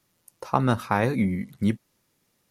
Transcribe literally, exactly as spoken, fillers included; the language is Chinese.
他们还与尼泊尔